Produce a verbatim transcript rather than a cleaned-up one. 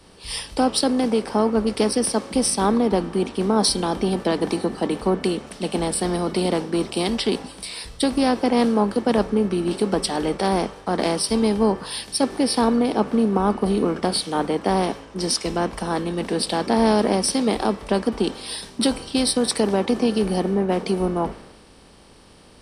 तो आप सब ने देखा होगा कि कैसे सबके सामने रघुबीर की माँ सुनाती हैं प्रगति को खरी खोटी, लेकिन ऐसे में होती है रघुबीर की एंट्री, जो कि आकर एन मौके पर अपनी बीवी को बचा लेता है और ऐसे में वो सबके सामने अपनी माँ को ही उल्टा सुना देता है, जिसके बाद कहानी में ट्विस्ट आता है। और ऐसे में अब प्रगति, जो कि ये सोच कर बैठी थी कि घर में बैठी वो नौकर